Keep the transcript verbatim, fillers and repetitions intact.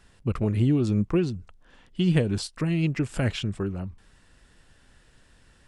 But when he was in prison, he had a strange affection for them.